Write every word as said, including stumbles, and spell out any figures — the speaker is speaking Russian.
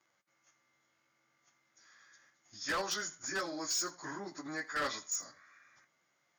Я уже сделала все круто, мне кажется.